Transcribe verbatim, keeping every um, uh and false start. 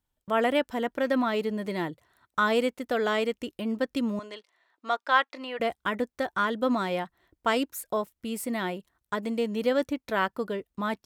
വളരെ ഫലപ്രദമായിരുന്നതിനാൽ ആയിരത്തിതൊള്ളായിരത്തിഎൺപത്തിമൂന്നിൽ മക്കാർട്ട്നിയുടെ അടുത്ത ആൽബമായ pipes of പീസിനായി അതിന്റെ നിരവധി ട്രാക്കുകൾ മാറ്റി.